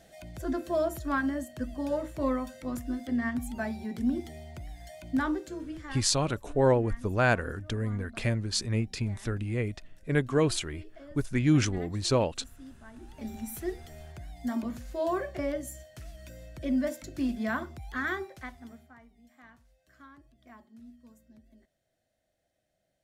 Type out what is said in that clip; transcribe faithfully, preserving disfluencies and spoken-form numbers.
So the first one is The Core four of Personal Finance by Udemy. Number two, we have... He sought a quarrel with the latter during their canvass in eighteen thirty-eight in a grocery, with the usual result. Number four is Investopedia, and at number five we have Khan Academy Personal Finance.